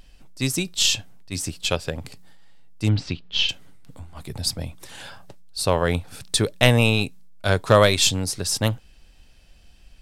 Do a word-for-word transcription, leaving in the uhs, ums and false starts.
Dizich? Dizich, I think. Dimsic. Oh my goodness me. Sorry to any uh, Croatians listening.